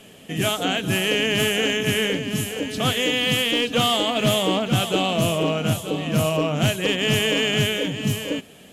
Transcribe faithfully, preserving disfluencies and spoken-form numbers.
یا علی تو اینجا را ندارد یا علی